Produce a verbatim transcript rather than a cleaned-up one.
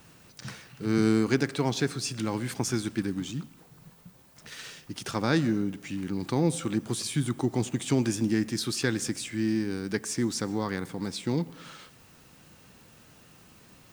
euh, rédacteur en chef aussi de la Revue française de pédagogie, et qui travaille euh, depuis longtemps sur les processus de co-construction des inégalités sociales et sexuées euh, d'accès au savoir et à l'information,